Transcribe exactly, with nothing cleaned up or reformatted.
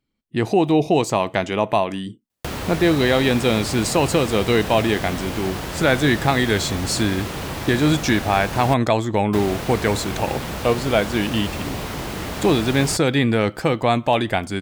也或多或少感觉到暴力。那第二个要验证的是受测者对于暴力的感知度是来自于抗议的形式，也就是举牌、瘫痪高速公路或丢石头，而不是来自于议题。作者这边设定的客观暴力感知